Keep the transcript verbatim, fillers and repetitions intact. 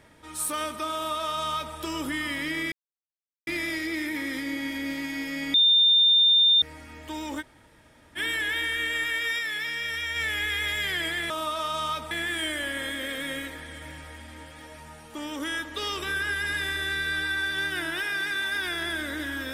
सदा तू ही तू ही तू ही